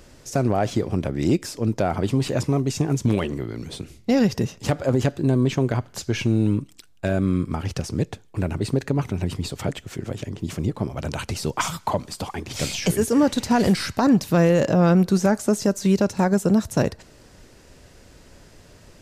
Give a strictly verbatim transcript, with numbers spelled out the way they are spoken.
Dann war ich hier unterwegs und da habe ich mich erstmal ein bisschen ans Moin gewöhnen müssen. Ja, richtig. Ich habe ich hab eine Mischung gehabt zwischen, ähm, mache ich das mit? Und dann habe ich es mitgemacht und dann habe ich mich so falsch gefühlt, weil ich eigentlich nicht von hier komme. Aber dann dachte ich so, ach komm, ist doch eigentlich ganz schön. Es ist immer total entspannt, weil ähm, du sagst das ja zu jeder Tages- und Nachtzeit.